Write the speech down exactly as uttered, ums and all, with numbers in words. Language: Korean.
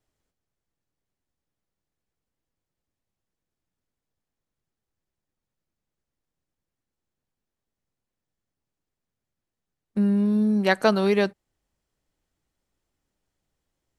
음, 약간 오히려